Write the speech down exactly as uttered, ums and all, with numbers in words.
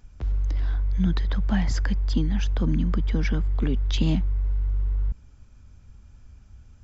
Ну ты тупая скотина, что-нибудь уже включи.